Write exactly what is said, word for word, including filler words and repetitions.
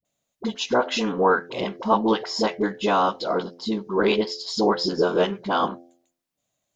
Construction work and public sector jobs are the two greatest sources of income.